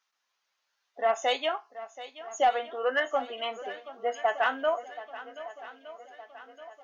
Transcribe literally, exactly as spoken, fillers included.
Tras ello, se aventuró en el continente, destacando